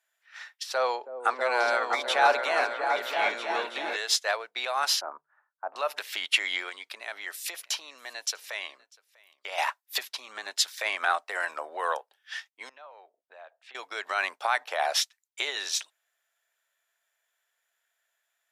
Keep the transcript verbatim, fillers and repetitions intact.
So I'm going to reach out again. If you will do this, that would be awesome. I'd love to feature you, and you can have your fifteen minutes of fame. Yeah, fifteen minutes of fame out there in the world. You know that Feel Good Running podcast is